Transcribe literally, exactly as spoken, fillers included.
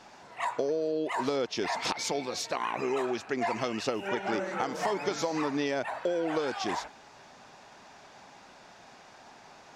all lurchers. Hustle the star, who always brings them home so quickly, and Focus on the near, all lurchers.